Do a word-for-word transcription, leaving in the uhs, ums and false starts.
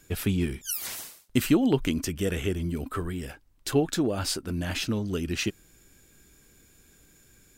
for you. If you're looking to get ahead in your career, talk to us at the National Leadership